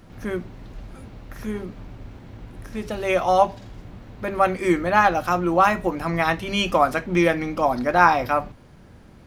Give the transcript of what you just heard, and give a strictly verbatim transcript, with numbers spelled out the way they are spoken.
คือคือคือจะเลย์ออฟเป็นวันอื่นไม่ได้หรอครับหรือว่าให้ผมทำงานที่นี่ก่อนสักเดือนหนึ่งก่อนก็ได้ครับ